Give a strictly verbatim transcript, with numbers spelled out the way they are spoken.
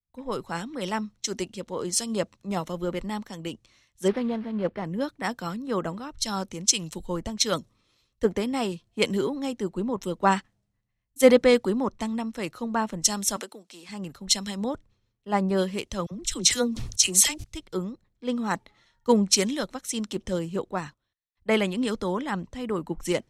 Quốc hội khóa mười lăm, Chủ tịch Hiệp hội Doanh nghiệp nhỏ và vừa Việt Nam khẳng định, giới doanh nhân doanh nghiệp cả nước đã có nhiều đóng góp cho tiến trình phục hồi tăng trưởng. Thực tế này hiện hữu ngay từ quý một vừa qua. giê đê pê quý một tăng năm phẩy không ba phần trăm so với cùng kỳ hai nghìn không trăm hai mươi mốt là nhờ hệ thống chủ trương, chính sách thích ứng, linh hoạt cùng chiến lược vaccine kịp thời hiệu quả. Đây là những yếu tố làm thay đổi cục diện,